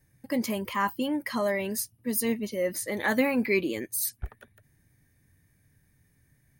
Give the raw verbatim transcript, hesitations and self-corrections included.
contain caffeine, colorings, preservatives, and other ingredients.